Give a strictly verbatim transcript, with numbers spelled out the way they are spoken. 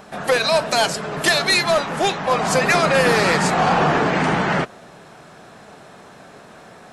¡Pelotas! ¡Que viva el fútbol, señores!